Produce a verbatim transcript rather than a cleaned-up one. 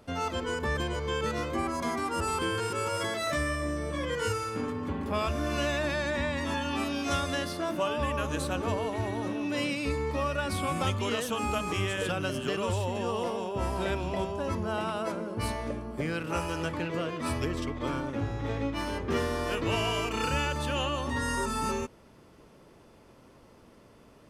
Falena de salón, mi corazón, mi corazón también, sus alas de ilusión que modernas y errando en aquel vals de Chopin. Borracho